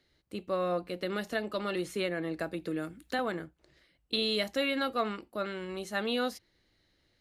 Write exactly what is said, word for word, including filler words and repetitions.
tipo que te muestran cómo lo hicieron el capítulo. Está bueno. Y estoy viendo con, con mis amigos